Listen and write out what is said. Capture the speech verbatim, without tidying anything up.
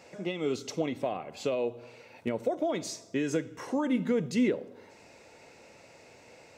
game it was twenty-five. So, you know, four points is a pretty good deal.